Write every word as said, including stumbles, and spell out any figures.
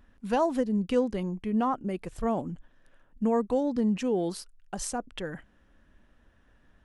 Velvet and gilding do not make a throne, nor gold and jewels a sceptre.